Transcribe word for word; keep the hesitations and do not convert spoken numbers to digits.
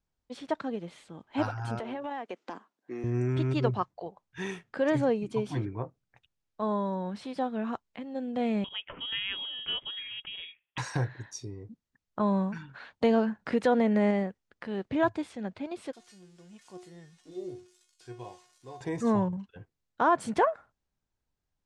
시작하게 됐어. 해 봐 진짜 해 아. 봐야겠다. 피티도 음. 받고. 그래서 지금 이제 받고 시 있는 거야? 어 시작을 하 했는데 그치. 어 내가 그전에는 그 필라테스나 테니스 같은 운동 했거든. 오 대박. 나 테니스 어. 좋아하는데. 아 진짜?